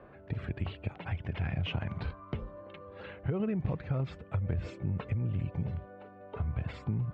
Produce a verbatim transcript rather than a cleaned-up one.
die für dich geeigneter erscheint. Höre den Podcast am besten im Liegen. Am besten